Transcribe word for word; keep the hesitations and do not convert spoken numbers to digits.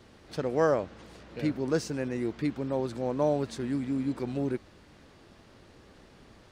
to the world. Yeah. People listening to you. People know what's going on with you. You you you can move the